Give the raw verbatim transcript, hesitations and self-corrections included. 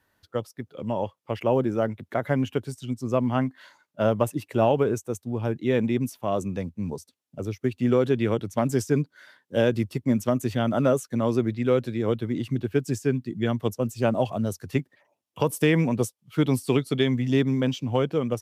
Ich glaube, es gibt immer auch ein paar Schlaue, die sagen, gibt gar keinen statistischen Zusammenhang. Äh, was ich glaube, ist, dass du halt eher in Lebensphasen denken musst. Also sprich, die Leute, die heute zwanzig sind, äh, die ticken in zwanzig Jahren anders, genauso wie die Leute, die heute wie ich Mitte vierzig sind, die, wir haben vor zwanzig Jahren auch anders getickt. Trotzdem, und das führt uns zurück zu dem, wie leben Menschen heute und was